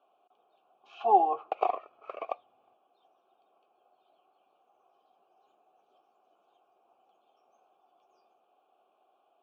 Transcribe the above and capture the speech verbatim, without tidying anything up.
four,